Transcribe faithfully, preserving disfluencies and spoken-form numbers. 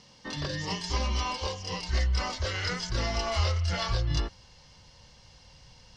Son solo dos gotitas de descarga.